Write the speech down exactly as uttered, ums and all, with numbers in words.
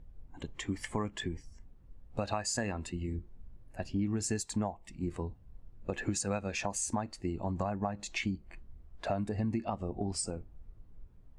and a tooth for a tooth. But I say unto you, that ye resist not evil, but whosoever shall smite thee on thy right cheek, turn to him the other also.